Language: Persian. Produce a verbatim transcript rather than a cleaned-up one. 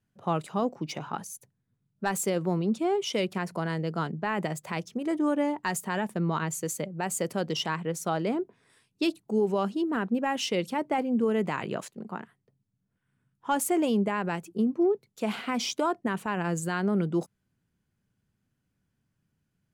پارک ها و کوچه هاست. و سوم اینکه شرکت کنندگان بعد از تکمیل دوره از طرف مؤسسه و ستاد شهر سالم یک گواهی مبنی بر شرکت در این دوره دریافت می‌کنند. حاصل این دعوت این بود که هشتاد نفر از زنان و دختران